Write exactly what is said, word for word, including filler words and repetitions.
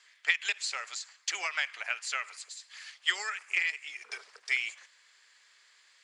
paid lip service to our mental health services. You're, uh, the, the